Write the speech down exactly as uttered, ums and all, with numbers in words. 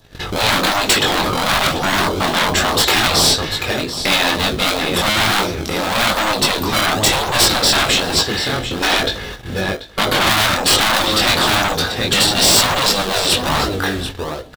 We are going to deliberate on Donald Trump's case, and it being confirmed, we are going to clear up two misconceptions that that are going to start to take hold just as soon as the news broke.